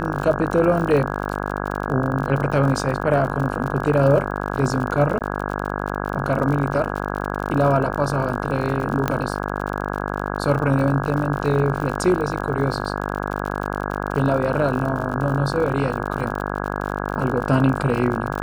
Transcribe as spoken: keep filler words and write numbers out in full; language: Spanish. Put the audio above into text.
un capítulo donde un, el protagonista disparaba con un francotirador desde un carro, un carro militar, y la bala pasaba entre lugares sorprendentemente flexibles y curiosos, que en la vida real no, no, no se vería, yo creo, algo tan increíble.